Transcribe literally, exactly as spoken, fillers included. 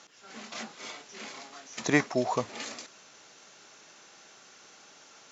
трепуха